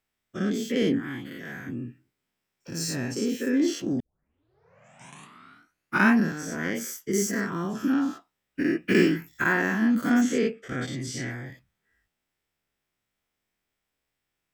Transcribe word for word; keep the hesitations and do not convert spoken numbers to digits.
Maschinen, das hört sich für mich gut. Andererseits ist da auch noch allerhand Konfliktpotenzial.